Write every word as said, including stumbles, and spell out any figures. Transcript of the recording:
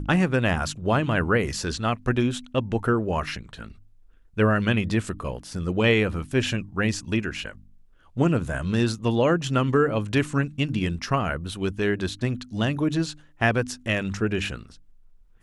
I have been asked why my race has not produced a Booker Washington. There are many difficulties in the way of efficient race leadership. One of them is the large number of different Indian tribes with their distinct languages, habits, and traditions.